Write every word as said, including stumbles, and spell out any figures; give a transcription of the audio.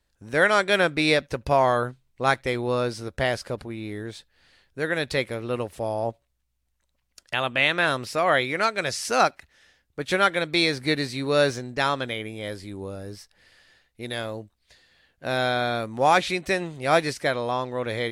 They're not going to be up to par like they was the past couple years. They're going to take a little fall. Alabama, I'm sorry. You're not going to suck, but you're not going to be as good as you was and dominating as you was. You know, um, Washington, y'all just got a long road ahead.